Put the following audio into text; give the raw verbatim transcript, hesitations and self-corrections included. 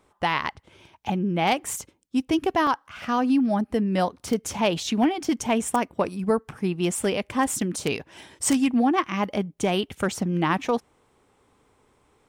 that. And next, you think about how you want the milk to taste. You want it to taste like what you were previously accustomed to. So you'd want to add a date for some natural